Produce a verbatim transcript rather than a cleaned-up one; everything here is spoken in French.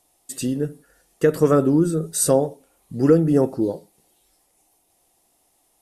Stide, quatre-vingt-douze, cent Boulogne-Billancourt